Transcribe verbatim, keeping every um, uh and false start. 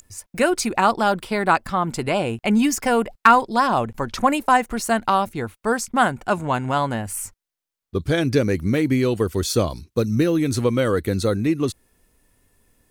Go to out loud care dot com today and use code OUTLOUD for twenty-five percent off your first month of One Wellness. The pandemic may be over for some, but millions of Americans are needless.